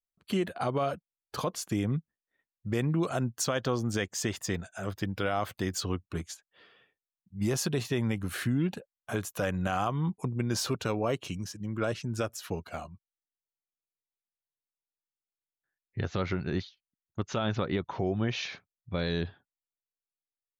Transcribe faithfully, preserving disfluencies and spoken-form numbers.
geht, aber trotzdem, wenn du an zweitausendsechs, sechzehn auf den Draft Day zurückblickst, wie hast du dich denn gefühlt, als dein Name und Minnesota Vikings in dem gleichen Satz vorkamen? Ja, es war schon, ich würde sagen, es war eher komisch, weil